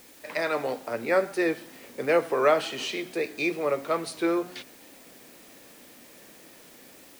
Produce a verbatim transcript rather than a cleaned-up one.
animal on Yantiv, and therefore Rashi Shita, even when it comes to